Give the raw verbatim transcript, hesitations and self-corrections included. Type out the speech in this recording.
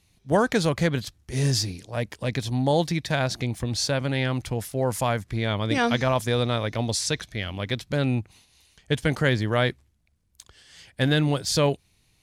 work is okay, but it's busy. Like like it's multitasking from seven a.m. till four or five p.m. I think yeah. I got off the other night like almost six p.m. Like it's been, it's been crazy, right? And then what? So